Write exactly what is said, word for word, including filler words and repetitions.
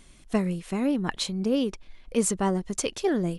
Very, very much indeed. Isabella particularly.